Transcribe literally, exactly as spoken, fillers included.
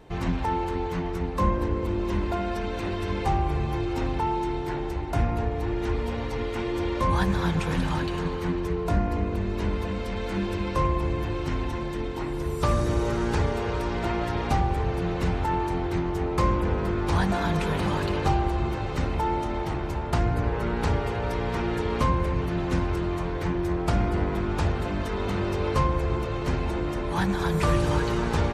one hundred audio. one hundred audio. one hundred audio.